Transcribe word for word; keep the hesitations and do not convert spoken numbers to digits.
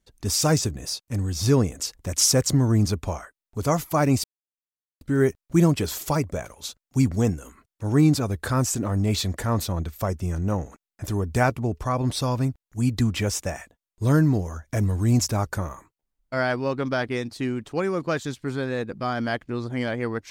decisiveness, and resilience that sets Marines apart. With our fighting spirit, we don't just fight battles, we win them. Marines are the constant our nation counts on to fight the unknown. And through adaptable problem solving, we do just that. Learn more at marines dot com. All right, welcome back into twenty-one Questions presented by Mac Noodles. Hanging out here with